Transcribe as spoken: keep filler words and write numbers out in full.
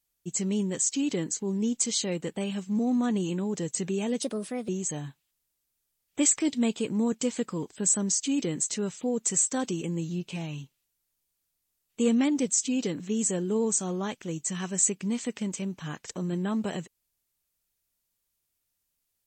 to mean that students will need to show that they have more money in order to be eligible for a visa. This could make it more difficult for some students to afford to study in the U K. The amended student visa laws are likely to have a significant impact on the number of